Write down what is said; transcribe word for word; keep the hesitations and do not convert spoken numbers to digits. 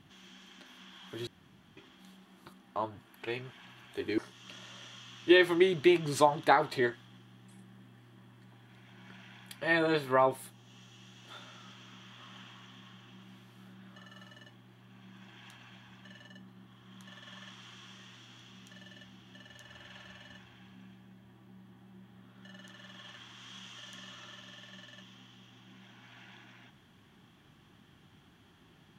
which is um game they do. Yeah, for me being zonked out here. And there's Ralph.